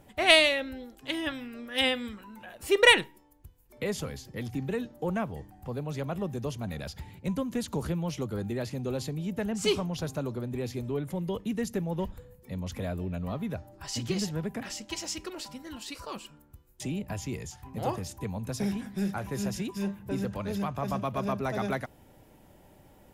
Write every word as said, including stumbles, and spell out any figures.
Eh, eh, eh, cimbrel. Eso es, el cimbrel o nabo. Podemos llamarlo de dos maneras. Entonces cogemos lo que vendría siendo la semillita, la empujamos sí. hasta lo que vendría siendo el fondo y de este modo hemos creado una nueva vida. Así que es, Bebeca? Así que es así como se tienen los hijos. Sí, así es. Entonces ¿Oh? te montas aquí, haces así y te pones pa, pa, pa, pa, pa, pa, placa, placa.